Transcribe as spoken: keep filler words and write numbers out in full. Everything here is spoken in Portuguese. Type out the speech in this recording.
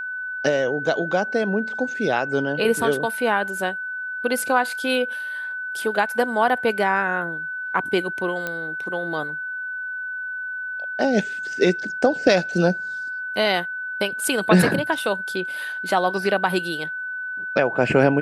É, o, ga- o gato é muito desconfiado, né? Eles são Eu, desconfiados, é. Por isso que eu acho que, que o gato demora a pegar apego por um, por um humano. é, eles tão certo, né? É. Tem, sim, não pode ser que nem cachorro, que já logo vira barriguinha. É, o cachorro é